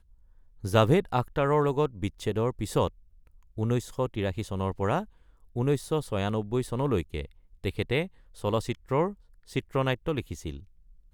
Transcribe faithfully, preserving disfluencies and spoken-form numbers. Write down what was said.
জাভেদ আখতাৰৰ লগত বিচ্ছেদৰ পিছত ঊনৈশ তিৰাশী চনৰ পৰা ঊনৈশ ছয়ানব্বৈ চনলৈকে তেখেতে চলচ্চিত্ৰৰ চিত্ৰনাট্য লিখিছিল।